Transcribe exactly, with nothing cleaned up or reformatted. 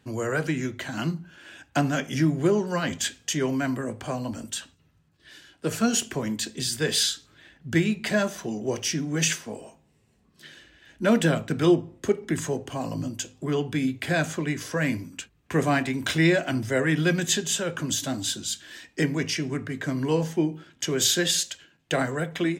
wherever you can, and that you will write to your Member of Parliament. The first point is this: be careful what you wish for. No doubt the bill put before Parliament will be carefully framed, providing clear and very limited circumstances in which it would become lawful to assist directly